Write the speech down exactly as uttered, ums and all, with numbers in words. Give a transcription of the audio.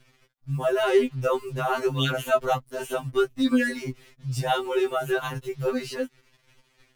मला एक दमदार वारसा प्राप्त संपत्ती मिळाली, ज्यामुळे माझं आर्थिक भविष्य